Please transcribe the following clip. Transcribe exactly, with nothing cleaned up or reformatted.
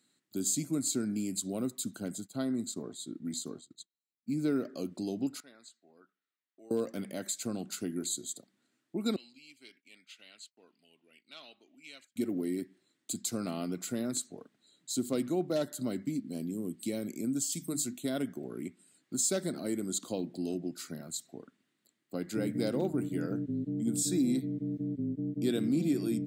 The sequencer needs one of two kinds of timing sources, resources, either a global transport or an external trigger system. We're going to leave it in transport mode right now, but we have to get a way to turn on the transport. So if I go back to my beep menu, again, in the sequencer category, the second item is called global transport. If I drag that over here, you can see it immediately